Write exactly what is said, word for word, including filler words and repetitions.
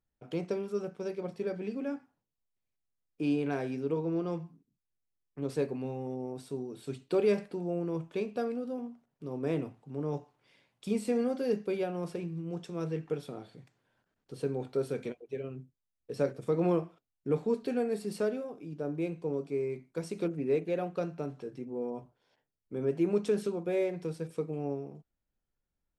treinta minutos después de que partió la película. Y nada, y duró como unos, no sé, como su, su historia estuvo unos treinta minutos, no menos, como unos quince minutos y después ya no sé mucho más del personaje. Entonces me gustó eso, que le metieron. Exacto, fue como lo justo y lo necesario y también como que casi que olvidé que era un cantante, tipo, me metí mucho en su papel, entonces fue como,